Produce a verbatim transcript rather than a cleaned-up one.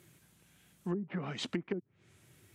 Rejoice because